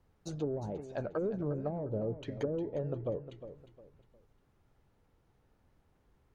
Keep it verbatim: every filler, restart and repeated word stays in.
Delights and urged Ronaldo to go in the boat.